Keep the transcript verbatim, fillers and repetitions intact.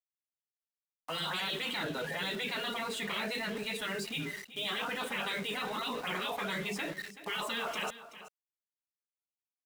LLB के अंदर LLB के अंदर थोड़ा शिकायत ये रहती है स्टूडेंट्स की कि यहाँ पे जो फैकल्टी है वो लोग एडहॉक फैकल्टी से थोड़ा सा